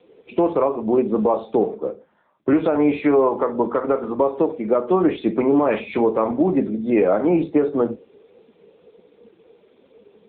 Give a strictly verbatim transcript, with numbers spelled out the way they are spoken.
что сразу будет забастовка. Плюс они еще, как бы, когда к забастовке готовишься и понимаешь, чего там будет, где, они, естественно,